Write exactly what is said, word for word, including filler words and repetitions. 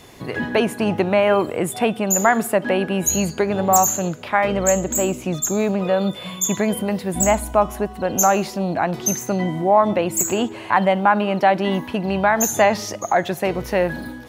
Basically, the male is taking the marmoset babies, he's bringing them off and carrying them around the place, he's grooming them, he brings them into his nest box with him at night and, and keeps them warm basically. And then Mammy and Daddy Pygmy Marmoset are just able to